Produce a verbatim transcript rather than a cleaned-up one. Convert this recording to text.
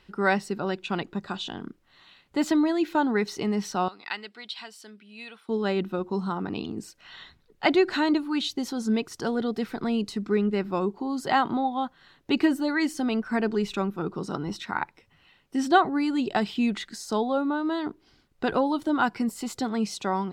aggressive electronic percussion. There's some really fun riffs in this song, and the bridge has some beautiful layered vocal harmonies. I do kind of wish this was mixed a little differently to bring their vocals out more, because there is some incredibly strong vocals on this track. There's not really a huge solo moment, but all of them are consistently strong